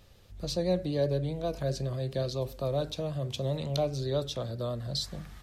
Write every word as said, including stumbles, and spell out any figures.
پس اگر بی‌ادبی اینقدر هزینه‌های گزاف دارد چرا همچنان اینقدر زیاد شاهد آن هستیم؟